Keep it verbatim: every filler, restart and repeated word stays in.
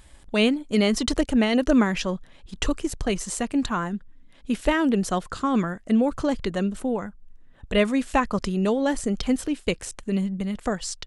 When, in answer to the command of the marshal, he took his place a second time, he found himself calmer and more collected than before, but every faculty no less intensely fixed than it had been at first.